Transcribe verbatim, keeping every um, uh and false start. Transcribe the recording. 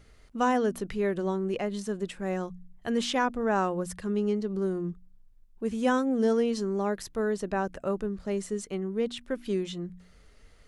Violets appeared along the edges of the trail, and the chaparral was coming into bloom, with young lilies and larkspurs about the open places in rich profusion.